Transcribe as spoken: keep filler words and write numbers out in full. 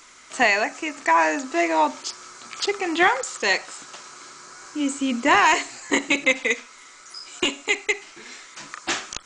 Say, look, he's got his big old ch chicken drumsticks. Yes, he does.